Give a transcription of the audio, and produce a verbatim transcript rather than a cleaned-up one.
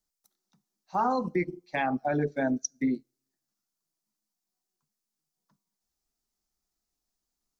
How big can elephants be?